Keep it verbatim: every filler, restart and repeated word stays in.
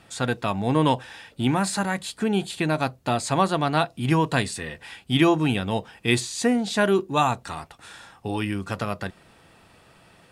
されたものの、今更聞くに聞けなかったさまざまな医療体制、医療分野のエッセンシャルワーカーという方々